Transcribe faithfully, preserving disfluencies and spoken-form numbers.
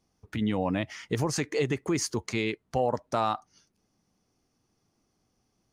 opinione, e forse ed è questo che porta